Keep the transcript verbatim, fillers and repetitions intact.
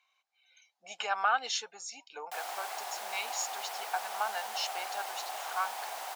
Die germanische Besiedlung erfolgte zunächst durch die Alemannen, später durch die Franken.